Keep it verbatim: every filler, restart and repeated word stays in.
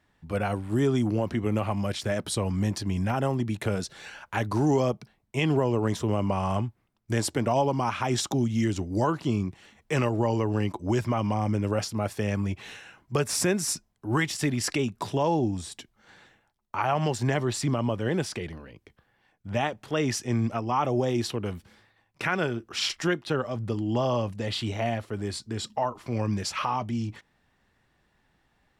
But I really want people to know how much that episode meant to me, not only because I grew up in roller rinks with my mom, then spent all of my high school years working in a roller rink with my mom and the rest of my family, but since Rich City Skate closed, I almost never see my mother in a skating rink. That place, in a lot of ways, sort of kind of stripped her of the love that she had for this, this art form, this hobby.